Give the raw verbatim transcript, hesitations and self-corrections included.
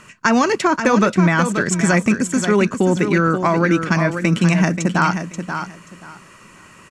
I want to talk, though, about masters, because I think this is really cool that you're already kind of thinking ahead to that.